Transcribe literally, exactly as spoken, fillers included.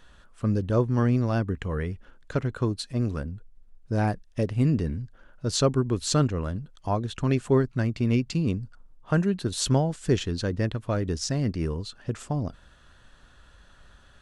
from the Dove Marine Laboratory, Cuttercoats, England, that at Hindon, a suburb of Sunderland, August twenty-fourth, nineteen eighteen, hundreds of small fishes identified as sand eels had fallen.